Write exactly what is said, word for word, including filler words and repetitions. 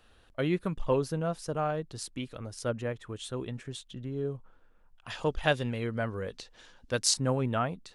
Are you composed enough, said I, to speak on the subject which so interested you? I hope heaven may remember it. That snowy night,